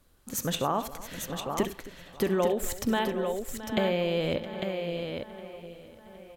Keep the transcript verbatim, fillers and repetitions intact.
dass man schläft, dass man schläft. Der, der läuft man, äh, äh,